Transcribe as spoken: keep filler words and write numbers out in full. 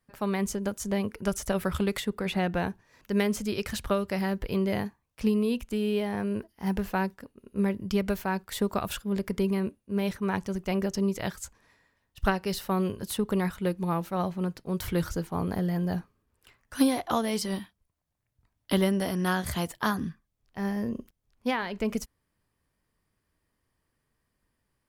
van mensen dat ze denken dat ze het over gelukzoekers hebben. De mensen die ik gesproken heb in de kliniek, die um, hebben vaak, maar die hebben vaak zulke afschuwelijke dingen meegemaakt dat ik denk dat er niet echt sprake is van het zoeken naar geluk, maar vooral van het ontvluchten van ellende. Kan jij al deze ellende en narigheid aan? Uh, ja, ik denk het.